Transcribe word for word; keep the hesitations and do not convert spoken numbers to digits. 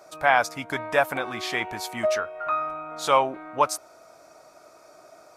past, he could definitely shape his future. So, what's